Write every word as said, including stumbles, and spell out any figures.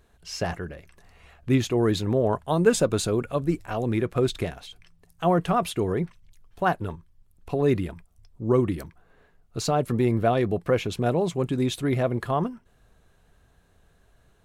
Saturday. These stories and more on this episode of the Alameda Postcast. Our top story, platinum, palladium, rhodium. Aside from being valuable precious metals, what do these three have in common?